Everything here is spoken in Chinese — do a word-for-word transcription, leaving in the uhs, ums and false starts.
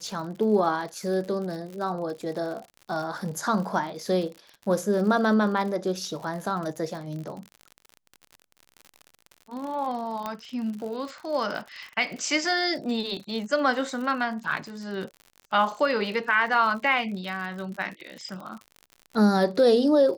强度啊，其实都能让我觉得呃很畅快，所以我是慢慢慢慢的就喜欢上了这项运动。哦，挺不错的。哎，其实你你这么就是慢慢打，就是呃会有一个搭档带你啊，这种感觉是吗？嗯，对，因为